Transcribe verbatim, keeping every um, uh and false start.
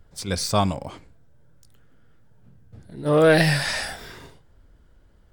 sille sanoa? No ei.